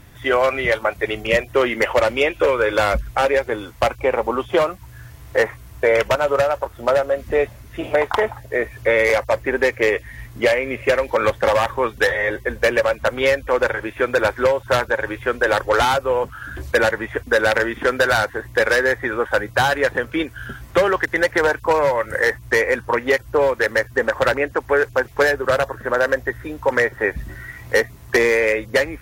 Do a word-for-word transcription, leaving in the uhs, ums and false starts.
y el mantenimiento y mejoramiento de las áreas del Parque Revolución este, van a durar aproximadamente seis meses, es, eh, a partir de que ya iniciaron con los trabajos de, de levantamiento, de revisión de las losas, de revisión del arbolado, de la revisión de, la revisión de las este, redes hidrosanitarias, en fin, todo lo que tiene que ver con este el proyecto de, me, de mejoramiento puede, puede durar aproximadamente cinco meses. Este, ya